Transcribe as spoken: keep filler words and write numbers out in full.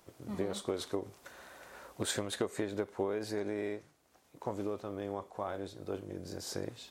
uhum. ver as coisas que eu... Os filmes que eu fiz depois, ele convidou também o Aquarius em dois mil e dezesseis.